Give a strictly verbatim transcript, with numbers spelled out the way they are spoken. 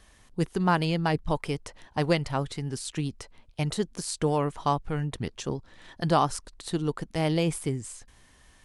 With the money in my pocket, I went out in the street, entered the store of Harper and Mitchell, and asked to look at their laces.